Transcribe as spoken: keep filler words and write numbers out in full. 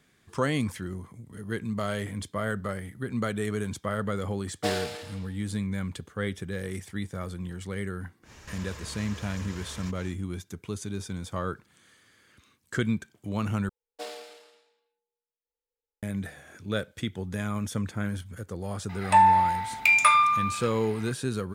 Praying Through, written by, inspired by, written by David, inspired by the Holy Spirit, and we're using them to pray today, three thousand years later. And at the same time, he was somebody who was duplicitous in his heart, couldn't one hundred and let people down, sometimes at the loss of their own lives. And so this is a